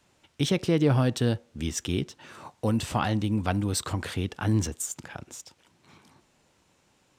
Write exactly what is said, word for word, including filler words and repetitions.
Ich erkläre dir heute, wie es geht und vor allen Dingen, wann du es konkret ansetzen kannst.